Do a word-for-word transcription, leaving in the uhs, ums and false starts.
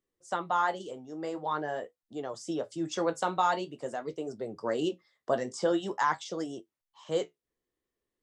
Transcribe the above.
somebody and you may want to, you know, see a future with somebody because everything's been great. But until you actually hit